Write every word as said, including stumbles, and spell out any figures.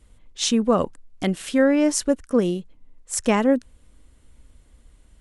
She woke, and furious with glee, scattered